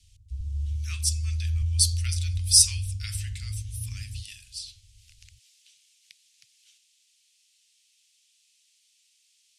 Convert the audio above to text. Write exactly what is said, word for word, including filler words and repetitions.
Nelson Mandela was president of South Africa for five years.